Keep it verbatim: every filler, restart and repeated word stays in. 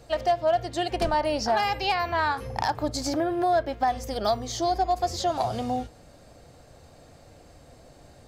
Τελευταία φορά την Τζούλη και τη Μαρίζα. Ναι, Διάννα. Ακού, Τζιτζι, μην μου επιβάλλεις τη γνώμη σου, θα αποφασίσω μόνη μου.